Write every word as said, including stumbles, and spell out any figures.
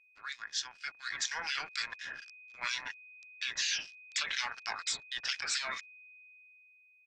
Really? So February, it's normally open when it's taken out of the box. You take this out.